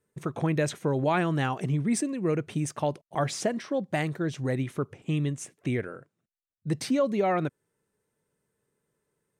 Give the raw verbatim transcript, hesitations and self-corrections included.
for CoinDesk for a while now, and he recently wrote a piece called "Are Central Bankers Ready for Payments Theater?" The T L D R on the